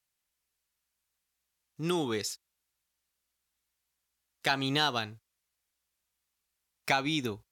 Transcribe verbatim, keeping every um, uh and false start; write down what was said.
Nubes. Caminaban. Cabido.